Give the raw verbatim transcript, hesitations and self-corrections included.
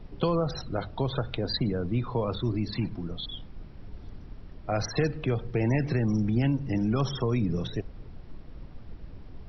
todas las cosas que hacía, dijo a sus discípulos: haced que os penetren bien en los oídos